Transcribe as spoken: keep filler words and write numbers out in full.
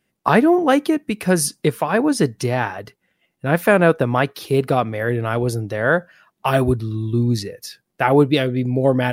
I don't like it because if I was a dad and I found out that my kid got married and I wasn't there, I would lose it. That would be, I would be more mad